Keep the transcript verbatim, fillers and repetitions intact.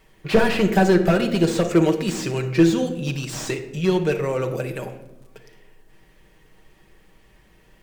Giace in casa del paralitico e soffre moltissimo. Gesù gli disse: io verrò e lo guarirò.